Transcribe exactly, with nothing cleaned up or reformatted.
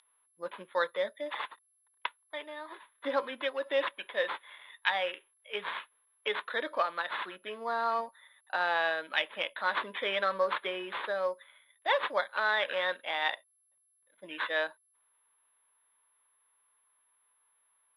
looking for a therapist right now to help me deal with this because I it's it's critical. I'm not sleeping well. Um, I can't concentrate on most days. So that's where I am at, Tanisha.